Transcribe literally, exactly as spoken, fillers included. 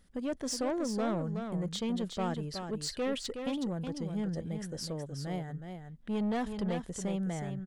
But yet the but soul, yet the soul alone, alone, in the change, in the of, change bodies, of bodies, would scarce to anyone but to him that makes the soul the man, be enough, be enough to make the same man